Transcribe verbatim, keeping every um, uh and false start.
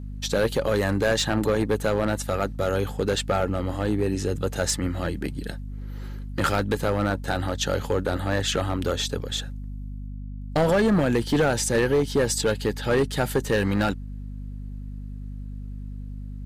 مشترک آیندهش هم گاهی بتواند فقط برای خودش برنامه‌هایی بریزد و تصمیم‌هایی بگیرد. می‌خواهد بتواند تنها چای خوردن‌هایش را هم داشته باشد. آقای مالکی را از طریق یکی از تراکت‌های کف ترمینال